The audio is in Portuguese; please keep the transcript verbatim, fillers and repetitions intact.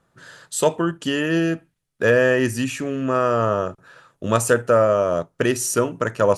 só porque é, existe uma, uma certa pressão para que ela